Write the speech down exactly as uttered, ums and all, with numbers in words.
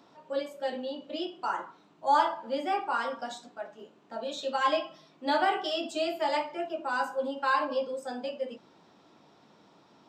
पुलिसकर्मी प्रीतपाल और विजयपाल गश्त पर थे। तभी शिवालिक नगर के जे सेलेक्टर के पास उन्हीं कार में दो संदिग्ध